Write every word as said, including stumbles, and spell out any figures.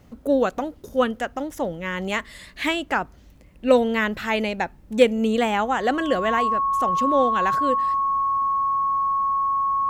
กูอ่ะต้องควรจะต้องส่งงานเนี้ยให้กับโรงงานภายในแบบเย็นนี้แล้วอ่ะแล้วมันเหลือเวลาอีกแบบสองชั่วโมงอ่ะแล้วคือ